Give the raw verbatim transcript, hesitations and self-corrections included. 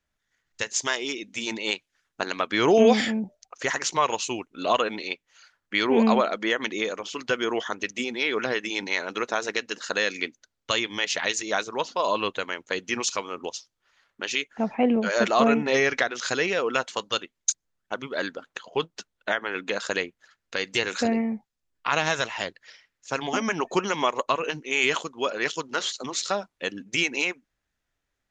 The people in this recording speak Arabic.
بتاعت اسمها ايه، الدي ان ايه. فلما بيروح امم. في حاجه اسمها الرسول، الار ان ايه. بيروح امم. اول بيعمل ايه الرسول ده، بيروح عند الدي ان ايه يقول لها: دي ان ايه، انا دلوقتي عايز اجدد خلايا الجلد. طيب ماشي، عايز ايه؟ عايز الوصفه؟ قال له تمام، فيديه نسخه من الوصفه. ماشي. طب حلو، طب الار ان كويس. ايه يرجع للخليه يقول لها: اتفضلي حبيب قلبك، خد اعمل الج- خليه. فيديها للخليه تمام. على هذا الحال. فالمهم انه كل ما الار ان ايه ياخد و... ياخد نفس نسخه الدي ان ايه